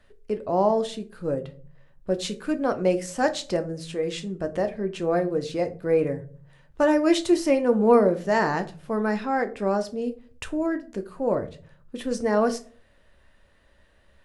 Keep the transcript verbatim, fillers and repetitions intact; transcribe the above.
it all she could, but she could not make such demonstration but that her joy was yet greater. But I wish to say no more of that, for my heart draws me toward the court, which was now a